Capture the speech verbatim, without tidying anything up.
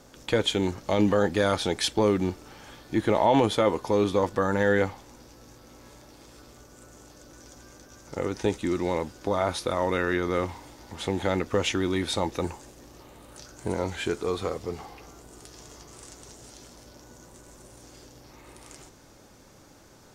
catching unburnt gas and exploding. You can almost have a closed off burn area. I would think you would want a blast out area though, or some kind of pressure relief something. You know, shit does happen.